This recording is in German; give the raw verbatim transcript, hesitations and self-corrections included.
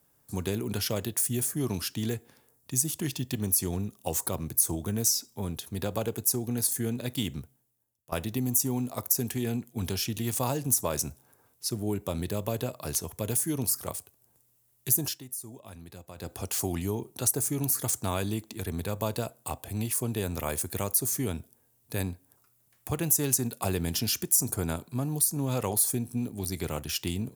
Das Modell unterscheidet vier Führungsstile, die sich durch die Dimensionen aufgabenbezogenes und mitarbeiterbezogenes Führen ergeben. Beide Dimensionen akzentuieren unterschiedliche Verhaltensweisen, sowohl beim Mitarbeiter als auch bei der Führungskraft. Es entsteht so ein Mitarbeiterportfolio, das der Führungskraft nahelegt, ihre Mitarbeiter abhängig von deren Reifegrad zu führen. Denn potenziell sind alle Menschen Spitzenkönner, man muss nur herausfinden, wo sie gerade stehen